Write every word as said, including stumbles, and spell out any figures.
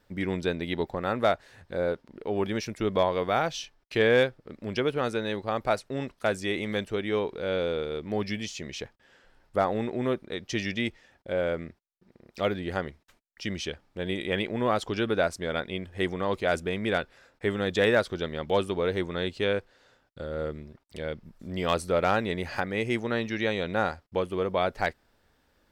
بیرون زندگی بکنن و آوردیمشون توی باغ وحش که اونجا بتونن زندگی بکنن. پس اون قضیه اینونتوری و موجودیش چی میشه و اون اونو چجوری آره دیگه همین چی میشه، یعنی یعنی اونو از کجا به دست میارن این حیونا که از بین میرن، حیوانات جدید از کجا میان؟ باز دوباره حیوانایی که نیاز دارن، یعنی همه حیونا اینجوریان یا نه باز دوباره باید تک